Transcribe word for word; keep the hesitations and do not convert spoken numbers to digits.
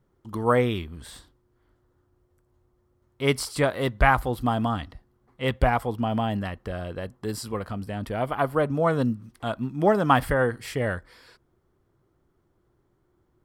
graves. It's just, it baffles my mind. It baffles my mind that uh, that this is what it comes down to. I've I've read more than uh, more than my fair share